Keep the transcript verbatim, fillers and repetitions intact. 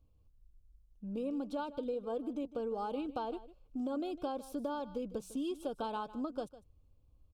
में मझाटले वर्ग दे परोआरें पर नमें कर सुधार दे बसीह् सकारात्मक असर